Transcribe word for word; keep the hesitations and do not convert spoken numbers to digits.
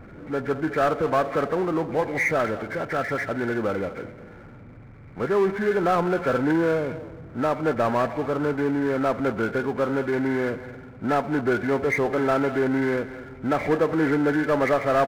मैं जब भी चार पे बात करता हूँ ना लोग बहुत गुस्से आ जाते, क्या चार चार शादी लेके बैठ जाते हैं। वजह वैसी है कि ना हमने करनी है, ना अपने दामाद को करने देनी है, ना अपने बेटे को करने देनी है, ना अपनी बेटियों पे शौकन लाने देनी है, ना खुद अपनी जिंदगी का मजा खराब